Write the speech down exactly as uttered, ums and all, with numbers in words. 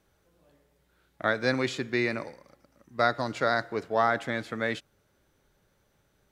All right, then we should be in, back on track with Y transformation.